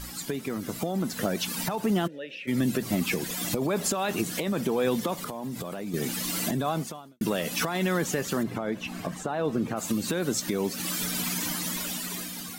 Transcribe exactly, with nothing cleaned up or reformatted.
speaker and performance coach, helping unleash human potential. Her website is emma doyle dot com dot a u. And I'm Simon Blair, trainer, assessor and coach of sales and customer service skills.